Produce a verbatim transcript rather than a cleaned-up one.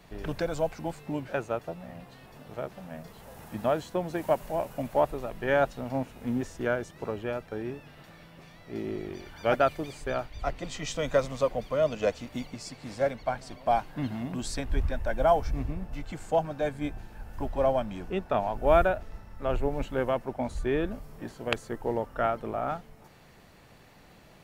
do Teresópolis Golf Clube. Exatamente, exatamente. E nós estamos aí com, a, com portas abertas, nós vamos iniciar esse projeto aí e vai dar tudo certo. Aqueles que estão em casa nos acompanhando, Jack, e, e se quiserem participar uhum. dos cento e oitenta graus, uhum. de que forma deve procurar o amigo? Então, agora nós vamos levar para o conselho, isso vai ser colocado lá.